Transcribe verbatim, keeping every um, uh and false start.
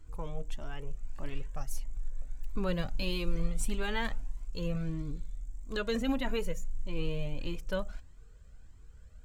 como mucho, Dani, por el espacio. Bueno, eh, Silvana, eh, lo pensé muchas veces, eh, esto...